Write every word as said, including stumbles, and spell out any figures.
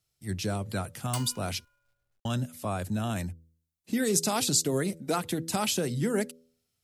your job dot com slash one five nine. Here is Tasha's story. Doctor Tasha Eurich